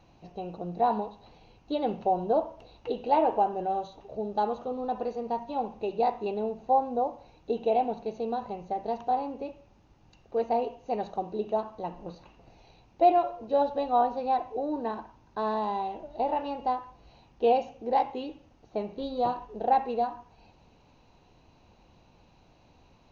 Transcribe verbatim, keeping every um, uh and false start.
que encontramos tienen fondo, y claro, cuando nos juntamos con una presentación que ya tiene un fondo y queremos que esa imagen sea transparente, pues ahí se nos complica la cosa. Pero yo os vengo a enseñar una uh, herramienta que es gratis, sencilla, rápida